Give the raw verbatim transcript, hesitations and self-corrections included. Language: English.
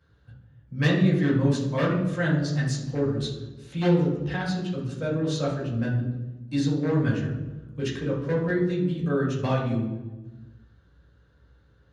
Many of your most ardent friends and supporters feel that the passage of the federal suffrage amendment is a war measure which could appropriately be urged by you